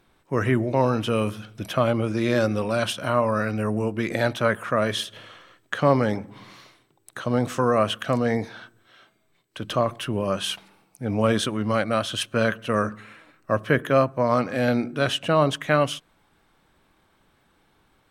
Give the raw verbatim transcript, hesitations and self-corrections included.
where he warns of the time of the end, the last hour, and there will be Antichrist coming, coming for us, coming to talk to us in ways that we might not suspect or, or pick up on. And that's John's counsel.